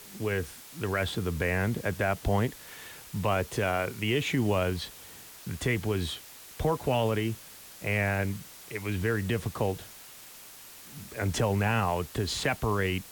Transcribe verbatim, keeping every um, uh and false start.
with the rest of the band at that point. But uh, the issue was the tape was poor quality, and it was very difficult until now to separate